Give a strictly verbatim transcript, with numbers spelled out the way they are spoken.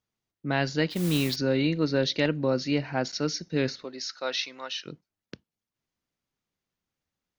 مزدک میرزایی گزارشگر بازی حساس پرسپولیس کاشیما شد.